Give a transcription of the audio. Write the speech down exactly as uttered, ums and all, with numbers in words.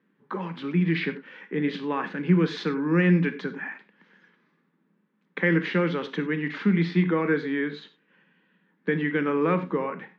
God's leadership in his life, and he was surrendered to that. Caleb shows us too, when you truly see God as he is, then you're going to love God